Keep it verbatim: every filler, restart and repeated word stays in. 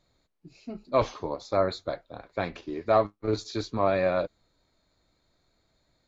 Of course, I respect that. Thank you. That was just my uh,